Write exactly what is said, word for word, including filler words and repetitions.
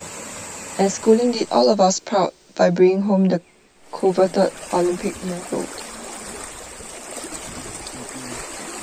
And schooling did all of us proud by bringing home the coveted Olympic medal.